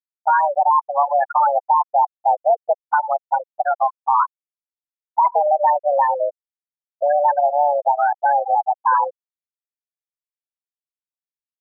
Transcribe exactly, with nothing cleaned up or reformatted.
Trying to get out the one we're calling a fast step, so this is somewhat considerable cost. Back in the nineteen nineties, doing number of areas that were referring to at the time,